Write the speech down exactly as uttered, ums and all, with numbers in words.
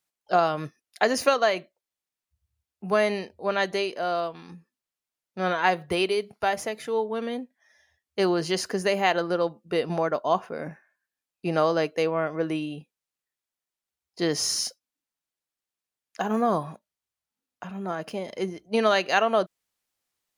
Um, I just felt like when when I date um when I've dated bisexual women, it was just because they had a little bit more to offer. You know, like they weren't really just I don't know. I don't know. I can't. It, you know, like I don't know.